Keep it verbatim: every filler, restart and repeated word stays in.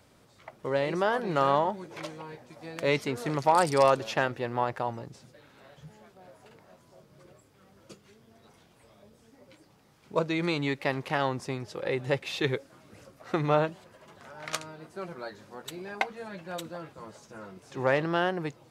Rainman, no. Like eighteen, Simify, you are the champion, my comments. What do you mean you can count into a deck shoot? Man. Uh, it's not a black fourteen. Would you like double down constant? Rainman with